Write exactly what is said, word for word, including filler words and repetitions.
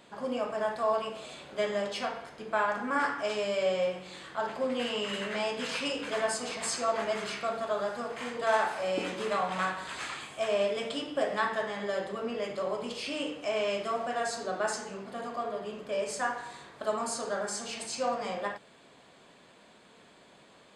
Alcuni operatori del C I O C di Parma e alcuni medici dell'Associazione Medici contro la Tortura eh, di Roma. L'equipe è nata nel duemiladodici ed opera sulla base di un protocollo d'intesa promosso dall'associazione